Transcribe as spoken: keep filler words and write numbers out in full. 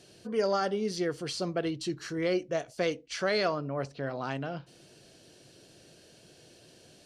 It'd be a lot easier for somebody to create that fake trail in North Carolina.